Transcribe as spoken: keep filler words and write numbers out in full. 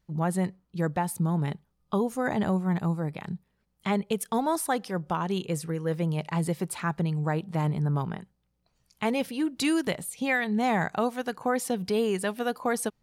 wasn't your best moment over and over and over again. And it's almost like your body is reliving it as if it's happening right then in the moment. And if you do this here and there over the course of days, over the course of